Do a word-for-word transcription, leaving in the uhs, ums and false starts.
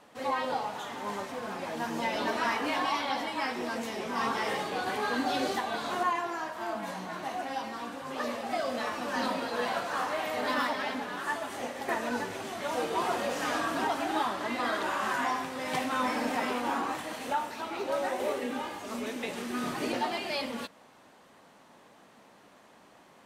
ไม่ได้หรอกเราชื่อลำไยลำไยเนี่ยแม่เราชื่อยายลำไยลำไยผมยิ้มจังอะไรอะไรแต่เธอมาพูดไม่ดูนะเขาจะทำอะไรไม่ได้ถ้าจะเสร็จแต่มันจะนี่คนที่หมองก็มามองเลยมองใจเราเขาไม่รู้นะเราไม่เป็นนี่ก็ไม่เป็น